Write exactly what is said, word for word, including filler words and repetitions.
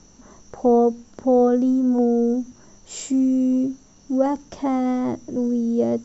polymotion vocabulary